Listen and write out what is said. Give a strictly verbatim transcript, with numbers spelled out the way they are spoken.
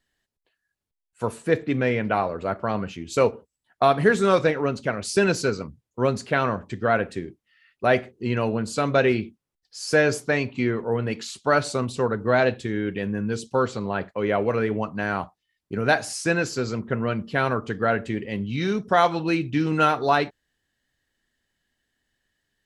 for fifty million dollars. I promise you. So um, here's another thing that runs counter. Cynicism runs counter to gratitude. Like, you know, when somebody says thank you, or when they express some sort of gratitude, and then this person like, oh yeah, what do they want now? You know, that cynicism can run counter to gratitude, and you probably do not like